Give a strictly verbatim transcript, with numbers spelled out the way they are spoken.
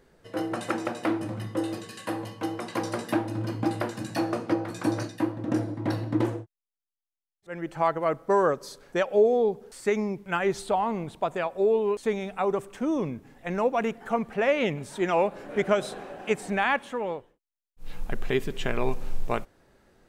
When we talk about birds, they all sing nice songs, but they're all singing out of tune, and nobody complains, you know, because it's natural. I play the cello, but